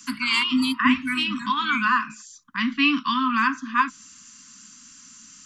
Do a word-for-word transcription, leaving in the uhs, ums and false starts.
Okay, I think all of us. I think all of us have